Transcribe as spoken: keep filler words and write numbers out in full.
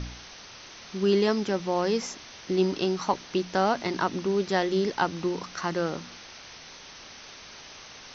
William Jervois, Lim Eng Hock Peter, and Abdul Jalil Abdul Kadir.